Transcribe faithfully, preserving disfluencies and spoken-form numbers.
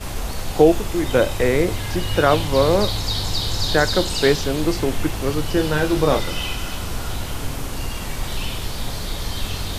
колкото и да е, ти трябва всяка песен да се опитваш да ти е най-добрата.